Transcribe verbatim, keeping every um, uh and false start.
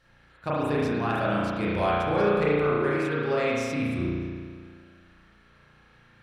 A couple things in life I don't skip by: toilet paper, razor blades, seafood.